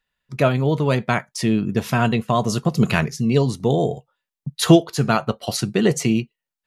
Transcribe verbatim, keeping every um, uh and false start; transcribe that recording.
going all the way back to the founding fathers of quantum mechanics, Niels Bohr talked about the possibility